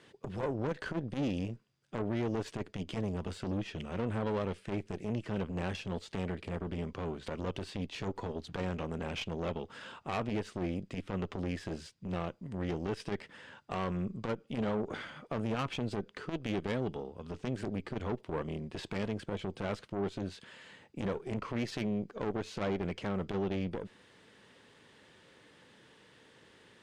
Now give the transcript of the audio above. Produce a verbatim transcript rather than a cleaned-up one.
what, what could be a realistic beginning of a solution? I don't have a lot of faith that any kind of national standard can ever be imposed. I'd love to see chokeholds banned on the national level. Obviously, defund the police is not realistic, um, but, you know, of the options that could be available, of the things that we could hope for, I mean, disbanding special task forces, you know, increasing oversight and accountability, but